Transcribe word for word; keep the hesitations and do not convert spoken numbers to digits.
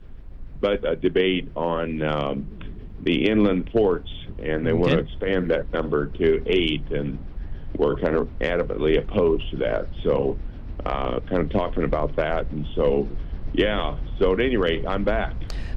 but a debate on um, the inland ports, and they okay. want to expand that number to eight, and we're kind of adamantly opposed to that. So uh, kind of talking about that, and so, yeah, so at any rate, I'm back.